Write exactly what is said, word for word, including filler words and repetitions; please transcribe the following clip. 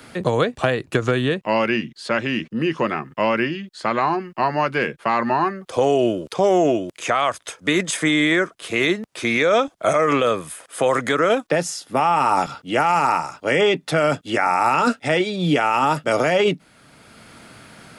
اوه پای گویه آری صحیح میکنم آری سلام آماده فرمان تو تو کارت بیجفیر کین کیا ارلو فرگره Das war ja Rete ja hey ja bereit